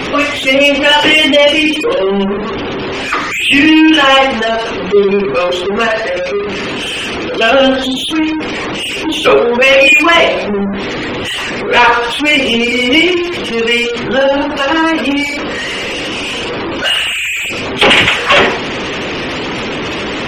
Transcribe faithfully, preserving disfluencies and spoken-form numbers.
What things I've been there before. You lighten up the mood, most of my day. Love's so sweet, in so many ways. I'm sweet to be loved by you.